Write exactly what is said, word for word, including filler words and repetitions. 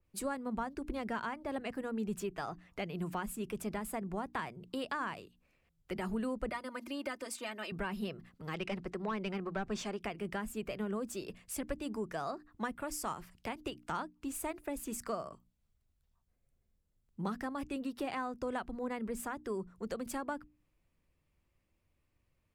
Tujuan membantu perniagaan dalam ekonomi digital dan inovasi kecerdasan buatan A I. Terdahulu, Perdana Menteri Datuk Seri Anwar Ibrahim mengadakan pertemuan dengan beberapa syarikat gegasi teknologi seperti Google, Microsoft dan TikTok di San Francisco. Mahkamah Tinggi K L tolak permohonan bersatu untuk mencabar